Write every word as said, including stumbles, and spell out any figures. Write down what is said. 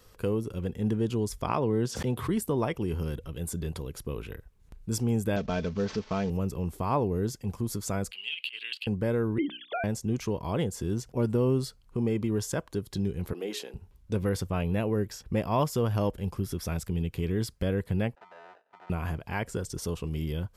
codes of an individual's followers increase the likelihood of incidental exposure. This means that by diversifying one's own followers, inclusive science communicators can better reach science-neutral audiences or those who may be receptive to new information. Diversifying networks may also help inclusive science communicators better connect, not have access to social media,